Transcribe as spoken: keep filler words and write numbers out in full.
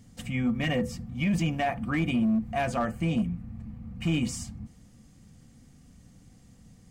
few minutes using that greeting as our theme. Peace.